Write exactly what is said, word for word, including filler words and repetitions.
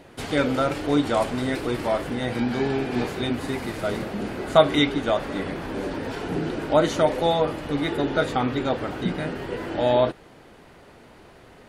के अंदर कोई जात नहीं है, कोई बात नहीं है। हिंदू, मुस्लिम, सिख, ईसाई सब एक ही जात के हैं। और इस शौक को, क्योंकि कबूतर शांति का प्रतीक है और